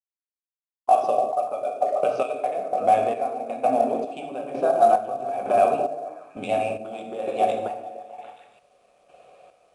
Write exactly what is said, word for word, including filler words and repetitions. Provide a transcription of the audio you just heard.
بس اقول لك حاجه، بعد عن المكان ده موجود في مدرسه انا كنت بحبها قوي، يعني يعني